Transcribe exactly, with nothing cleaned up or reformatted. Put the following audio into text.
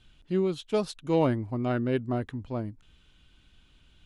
He was just going when I made my complaint.